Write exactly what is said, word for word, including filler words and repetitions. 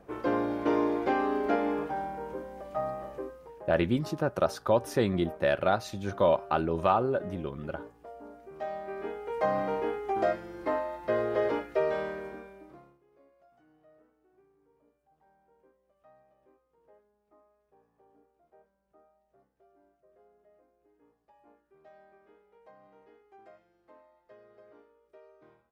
La rivincita tra Scozia e Inghilterra si giocò all'Oval di Londra.